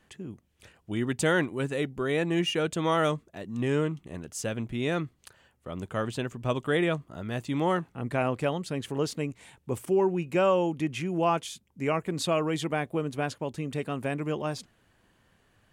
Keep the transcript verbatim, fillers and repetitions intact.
two. We return with a brand new show tomorrow at noon and at seven p.m. From the Carver Center for Public Radio, I'm Matthew Moore. I'm Kyle Kellums. Thanks for listening. Before we go, did you watch the Arkansas Razorback women's basketball team take on Vanderbilt last night?